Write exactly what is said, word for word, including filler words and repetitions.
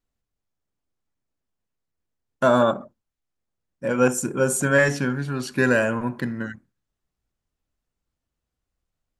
اه بس بس ماشي، مفيش مشكلة يعني، ممكن.